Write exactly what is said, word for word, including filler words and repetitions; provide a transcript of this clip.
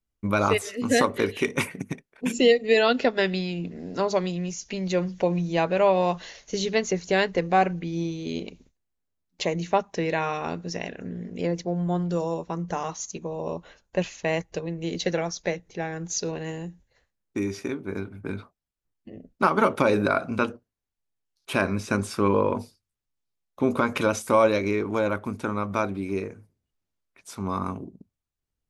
Imbarazzo, non so perché. Sì, è vero, anche a me mi, non lo so, mi, mi spinge un po' via, però se ci pensi effettivamente Barbie, cioè di fatto era, cos'era? Era tipo un mondo fantastico, perfetto, quindi cioè te lo aspetti la canzone. Sì, sì, è vero, è vero. Mm. No, però poi, da, da- cioè, nel senso, comunque anche la storia che vuole raccontare una Barbie che, che, insomma,